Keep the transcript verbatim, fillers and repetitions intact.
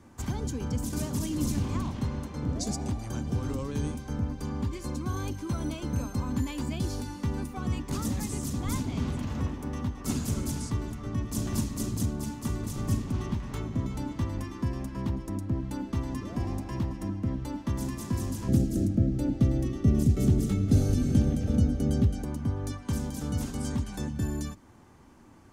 Country desperately needs your help. Just give me my order already. This dry Kuroneko organization before they conquer this planet.